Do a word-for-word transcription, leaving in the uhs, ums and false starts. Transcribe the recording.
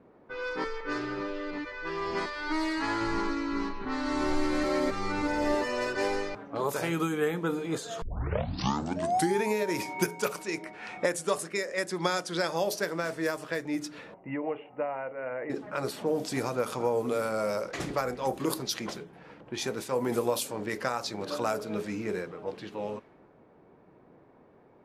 Maar wat ging je door je heen bij de eerste school? Wat de tering, Harry. Dat dacht ik. En toen dacht ik, en toen, maar toen zei Hans tegen mij van ja, vergeet niet. Die jongens daar uh, in, aan het front, die hadden gewoon, uh, die waren in het open lucht aan het schieten. Dus die hadden veel minder last van weerkaatsing, wat geluid en dat we hier hebben. Want het is wel...